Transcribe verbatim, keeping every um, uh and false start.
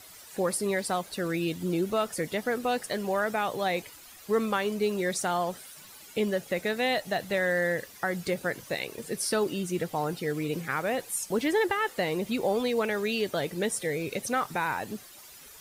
forcing yourself to read new books or different books, and more about like reminding yourself in the thick of it that there are different things. It's so easy to fall into your reading habits, which isn't a bad thing. If you only want to read like mystery, it's not bad.